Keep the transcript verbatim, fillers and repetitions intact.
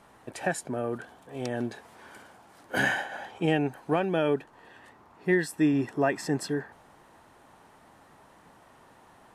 a test mode, and in run mode, here's the light sensor.